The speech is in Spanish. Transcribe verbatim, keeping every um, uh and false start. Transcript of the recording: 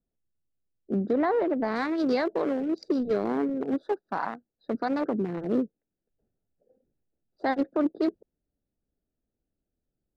Yo la verdad me iría por un sillón, un sofá, sofá normal. ¿Sabes por qué?